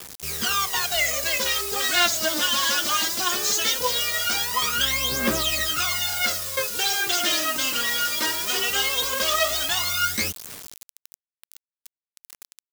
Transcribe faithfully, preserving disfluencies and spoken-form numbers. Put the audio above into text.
Now, my baby, the rest of my life I'm saying, well, no, no, no, no, no, no, no, no, no, no, no, no.